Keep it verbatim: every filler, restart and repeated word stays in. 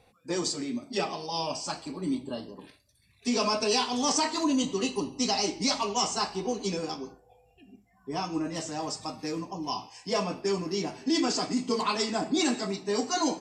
Deus lima. Ya Allah sakibun imitrajaru. Tiga mata ya Allah sakibun imitulikun. Tiga ay ya Allah sakibun inawabut. Ya ngunania saya waspat deun Allah. Ya mad deun dina. Lima syahidtum alaina. Ninan kami teu kanu.